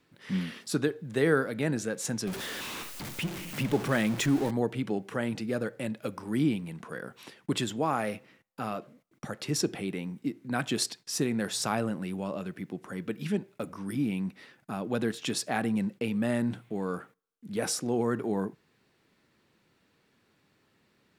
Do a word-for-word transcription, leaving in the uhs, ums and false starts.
Mm. So there, there again is that sense of pe- people praying, two or more people praying together and agreeing in prayer, which is why uh, participating, not just sitting there silently while other people pray, but even agreeing, uh, whether it's just adding an amen or yes, Lord, or